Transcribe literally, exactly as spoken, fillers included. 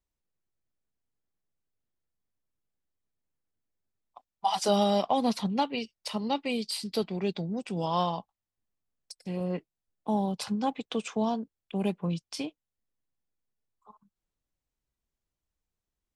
맞아. 어, 나 잔나비, 잔나비 진짜 노래 너무 좋아. 그, 어, 잔나비 또 좋아하는 노래 뭐 있지?